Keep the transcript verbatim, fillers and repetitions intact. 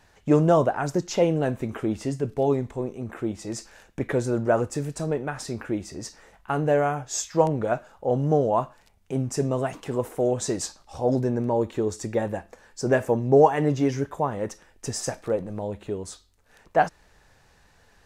You'll know that as the chain length increases, the boiling point increases because of the relative atomic mass increases, and there are stronger or more intermolecular forces holding the molecules together. So therefore more energy is required to separate the molecules. That's